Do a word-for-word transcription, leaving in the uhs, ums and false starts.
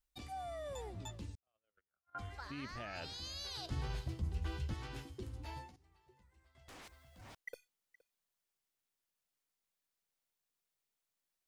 D-pad.